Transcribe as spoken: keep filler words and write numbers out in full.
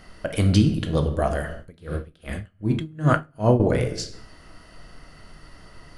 But indeed, little brother, Bagheera began, we do not always